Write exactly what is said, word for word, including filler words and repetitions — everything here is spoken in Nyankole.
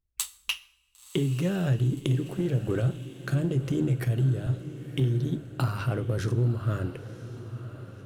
Egaari erikwiragura kandi etaine kariya eri aha rubaju rw'omuhanda.